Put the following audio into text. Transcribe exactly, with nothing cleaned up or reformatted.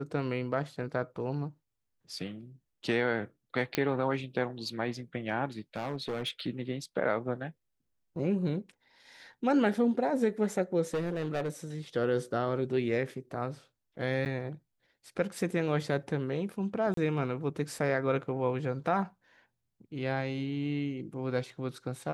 também bastante a turma. Sim, que é, quer queira ou não, a gente era um dos mais empenhados e tal, eu acho que ninguém esperava, né? Uhum. Mano, mas foi um prazer conversar com você, relembrar essas histórias da hora do I F e tal. É... Espero que você tenha gostado também. Foi um prazer, mano. Eu vou ter que sair agora que eu vou ao jantar. E aí, vou, acho que eu vou descansar.